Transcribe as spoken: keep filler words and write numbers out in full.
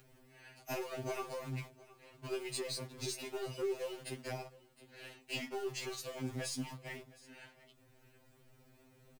I run my money. Let me tell you something, just keep on holding on to God. Keep on trusting and messing your pain.